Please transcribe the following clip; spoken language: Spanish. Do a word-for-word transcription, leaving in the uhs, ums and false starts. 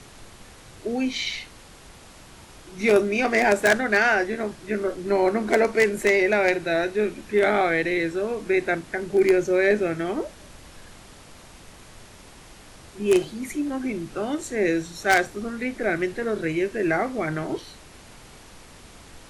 Uy, Dios mío, me dejaste anonada. Yo no, yo no, no, nunca lo pensé, la verdad. Yo que iba a ver eso. Ve tan, tan curioso eso, ¿no? Viejísimos entonces. O sea, estos son literalmente los reyes del agua, ¿no?